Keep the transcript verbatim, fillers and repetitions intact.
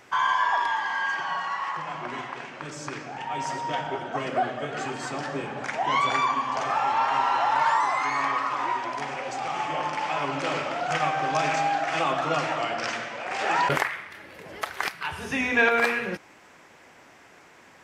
This Ice is back with a brand new adventure of something. I don't know. Turn off the lights and I'll glow. All right, man. I see you.